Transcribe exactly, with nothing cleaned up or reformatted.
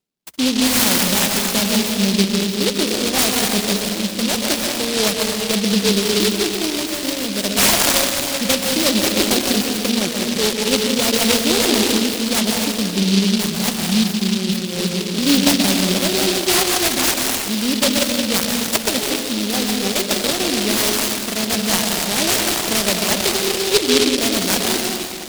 Не знаю, да, когда обычно идет репетиция, бывает какая-то установка, что я буду более деятельностью, зарабатывать, и вообще не такая установка, что если я работаю, если я воспитываю для меня, да, либо проверенная реализация, да, либо неприятная. Это, естественно, моя история, которую я прорабатывала, прорабатывала и буду прорабатывать